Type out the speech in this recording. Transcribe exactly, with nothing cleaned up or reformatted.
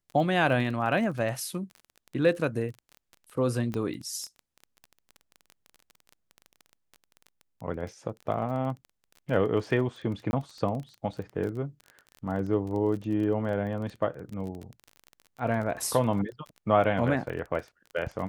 Homem-Aranha no Aranhaverso. E letra D, Frozen dois. Olha, essa tá. É, eu, eu sei os filmes que não são, com certeza, mas eu vou de Homem-Aranha no, Spi- no. Qual o Aranhaverso. nome mesmo? No Homem... Aranha-Verso, aí ia falar Spider-Verse.